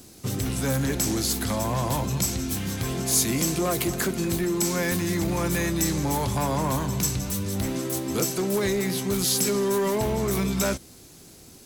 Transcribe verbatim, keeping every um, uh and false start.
Then it was calm. Seemed like it couldn't do anyone any more harm. But the waves were still rolling. That